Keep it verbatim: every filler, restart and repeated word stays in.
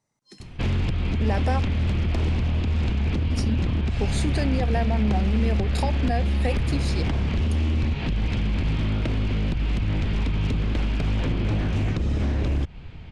la partie pour soutenir l'amendement numéro trente-neuf rectifié.